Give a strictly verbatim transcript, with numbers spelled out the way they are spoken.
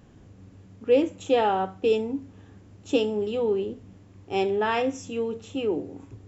Grace Chia Pan Cheng Lui and Lai Siu Chiu